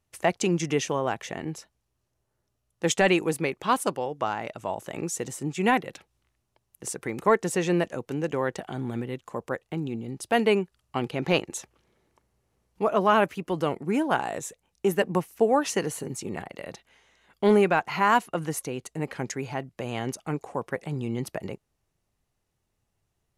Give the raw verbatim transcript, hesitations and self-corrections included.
affecting judicial elections. Their study was made possible by, of all things, Citizens United, the Supreme Court decision that opened the door to unlimited corporate and union spending on campaigns. What a lot of people don't realize is that before Citizens United, only about half of the states in the country had bans on corporate and union spending.